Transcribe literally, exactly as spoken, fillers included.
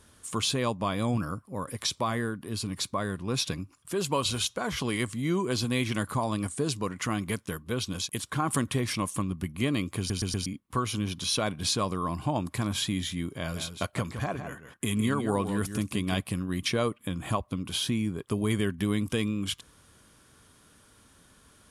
for sale by owner or expired is an expired listing. F S B Os, especially if you as an agent are calling a F S B O to try and get their business, it's confrontational from the beginning because the person who's decided to sell their own home kind of sees you as, as a, competitor. a competitor. In, In your, your world, world, you're, you're thinking, thinking I can reach out and help them to see that the way they're doing things